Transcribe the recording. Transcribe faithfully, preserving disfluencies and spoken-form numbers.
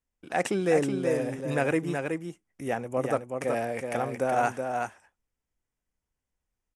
الاكل ال- المغربي المغربي يعني برضك، يعني برضك آه، الكلام ده